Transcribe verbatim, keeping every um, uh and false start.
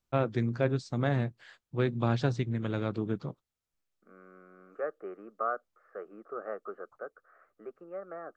दिन का जो समय है वो एक भाषा सीखने में लगा दोगे तो। हम्म, यार तेरी बात सही तो है कुछ हद तक, लेकिन यार मैं